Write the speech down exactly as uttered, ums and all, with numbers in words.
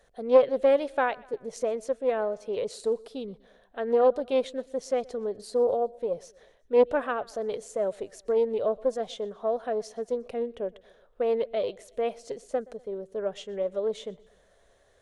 And yet the very fact that the sense of reality is so keen and the obligation of the settlement so obvious may perhaps in itself explain the opposition Hull House has encountered when it expressed its sympathy with the Russian Revolution.